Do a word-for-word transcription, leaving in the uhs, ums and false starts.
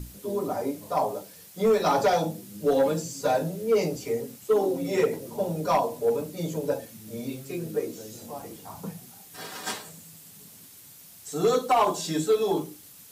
都来到了，因为哪在我们神面前昼夜控告我们弟兄的已经被摔下来，直到启示录